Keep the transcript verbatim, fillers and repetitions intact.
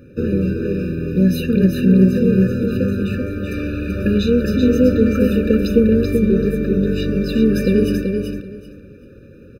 Bien sûr, la simulation est assez chouette. Euh, j'ai utilisé donc du papier mâche, des disques de chez vous savez, vous savez.